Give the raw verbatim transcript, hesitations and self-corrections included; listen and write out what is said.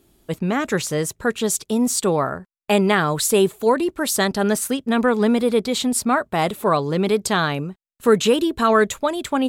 with mattresses purchased in-store. And now save forty percent on the Sleep Number limited edition smart bed for a limited time. For J D Power twenty twenty-three